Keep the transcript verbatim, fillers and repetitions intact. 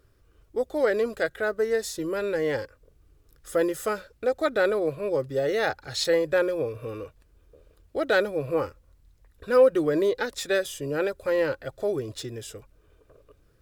Wokɔ w'anim kakra bɛyɛ sima nan a, fa nifa na kɔdane wo ho wɔ beaeɛ a ahyɛn dane wɔn ho no. Wodane wo ho a, na wode w'ani akyerɛ sunwane kwan a ɛkɔ w'ankyi no so.